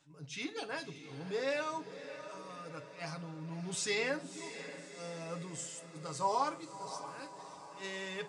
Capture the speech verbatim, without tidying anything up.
antiga, né, do Ptolomeu, uh, da Terra no, no, no centro, uh, dos, das órbitas, né, e